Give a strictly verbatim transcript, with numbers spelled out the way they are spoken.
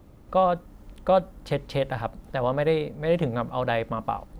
ก็ก็เช็ดเช็ดนะครับแต่ว่าไม่ได้ไม่ได้ถึงกับเอาไดมาเป่า